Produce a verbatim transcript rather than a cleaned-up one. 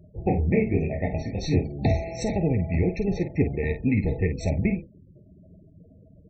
Por medio de la capacitación, sábado veintiocho de septiembre, Lidhotel Sambil.